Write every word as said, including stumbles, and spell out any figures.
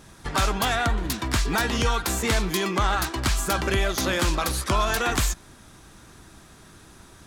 Бармен нальет всем вина, забрежил морской раз.